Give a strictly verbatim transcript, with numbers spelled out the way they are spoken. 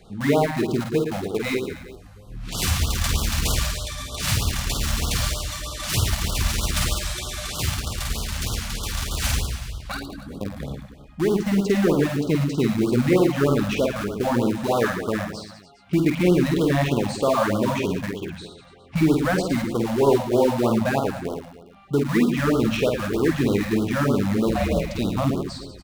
Reactive to physical behavior. Rin-Tin-Tin or Rin-Tin-Tin was a male German shepherd born in Flyer, France. He became an international star in motion pictures. He was rescued from a World War One battlefield. The breed German Shepherd originated in Germany in the late eighteen hundreds.